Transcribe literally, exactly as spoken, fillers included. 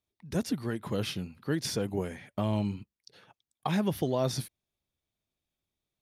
That's a great question. Great segue. Um, I have a philosophy